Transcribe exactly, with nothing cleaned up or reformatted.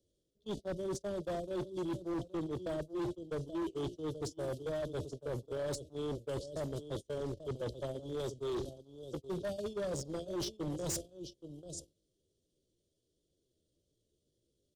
जिस हमेशा इदारे की रिपोर्ट के मुताबिक नबी एक एक साबिया बचतब्यास ने पैसा मतकौन के बरतानिया से इब्तिदाई आजमाइश नस्ल